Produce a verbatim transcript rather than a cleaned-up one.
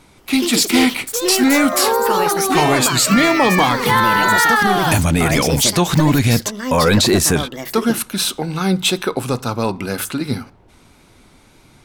Kindjes, kijk, het sneeuwt. Ga eens een sneeuwman maken. En wanneer je ons toch nodig hebt, Orange is er. Toch even online checken of dat daar wel blijft liggen.